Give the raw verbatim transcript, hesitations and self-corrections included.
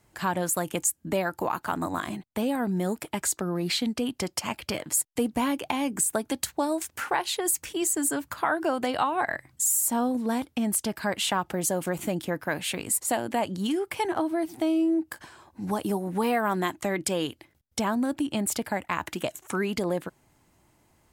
avocados like it's their guac on the line. They are milk expiration date detectives. They bag eggs like the twelve precious pieces of cargo they are. So let Instacart shoppers overthink your groceries so that you can overthink what you'll wear on that third date. Download the Instacart app to get free delivery.